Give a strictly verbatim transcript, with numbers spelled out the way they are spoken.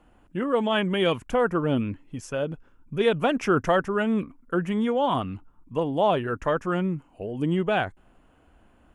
"You remind me of Tartarin," he said. "The adventure Tartarin urging you on, the lawyer Tartarin holding you back."